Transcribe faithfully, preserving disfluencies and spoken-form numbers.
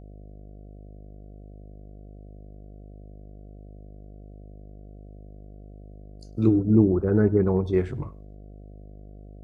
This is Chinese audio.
卤卤的那些东西是吗？